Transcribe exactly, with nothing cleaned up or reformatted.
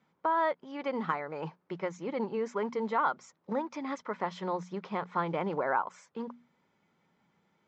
But you didn't hire me because you didn't use LinkedIn Jobs. LinkedIn has professionals you can't find anywhere else. In-